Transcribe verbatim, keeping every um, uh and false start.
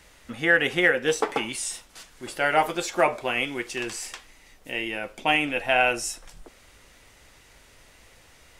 From here to here, this piece, we start off with a scrub plane, which is a uh, plane that has